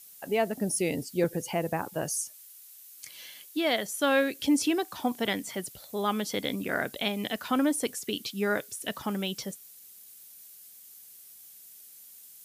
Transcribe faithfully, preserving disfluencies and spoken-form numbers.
the other concerns Europe has had about this? Yeah, so consumer confidence has plummeted in Europe, and economists expect Europe's economy to